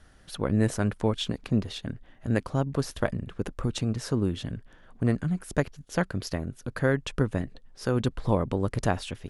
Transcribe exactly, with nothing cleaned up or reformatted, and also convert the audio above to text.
were in this unfortunate condition, and the club was threatened with approaching dissolution when an unexpected circumstance occurred to prevent so deplorable a catastrophe.